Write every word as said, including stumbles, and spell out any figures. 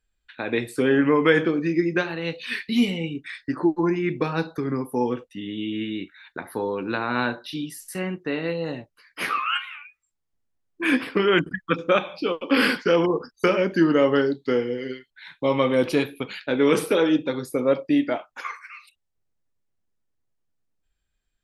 Adesso è il momento di gridare, yay! I cuori battono forti, la folla ci sente. Come un ricordaccio, siamo stati veramente. Mamma mia, Jeff, la devo stravinta questa partita.